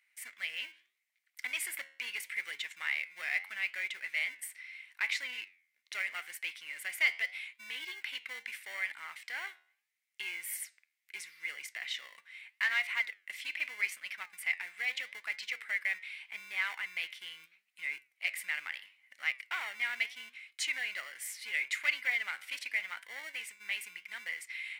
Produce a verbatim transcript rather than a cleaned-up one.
recently, and this is the biggest privilege of my work when I go to events. I actually don't love the speaking, as I said, but meeting people before and after is is really special. And I've had a few people recently come up and say, I read your book, I did your program, and now I'm making, you know, X amount of money. Like, oh, now I'm making two million dollars, you know, twenty grand a month, fifty grand a month, all of these amazing big numbers.